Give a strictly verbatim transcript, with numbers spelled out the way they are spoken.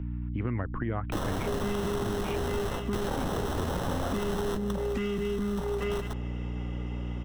Even my preoccupation.